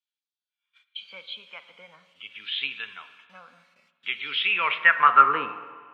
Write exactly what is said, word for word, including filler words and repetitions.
She said she'd get the dinner. Did you see the note? No, no, sir. Did you see your stepmother leave?